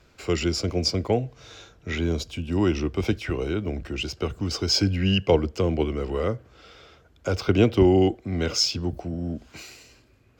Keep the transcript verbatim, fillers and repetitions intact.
Enfin, j'ai cinquante-cinq ans, j'ai un studio et je peux facturer, donc j'espère que vous serez séduits par le timbre de ma voix. À très bientôt, merci beaucoup.